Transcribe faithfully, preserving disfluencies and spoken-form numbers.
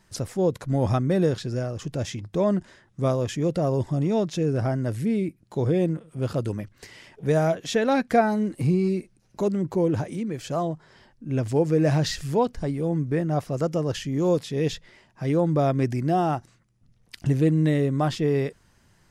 שפות כמו המלך, שזה הרשות השלטון, והרשויות הרוחניות, שזה הנביא, כהן וכדומה. והשאלה כאן היא, קודם כל, האם אפשר לבוא ולהשוות היום בין הפרדת הרשויות שיש היום במדינה, לבין מה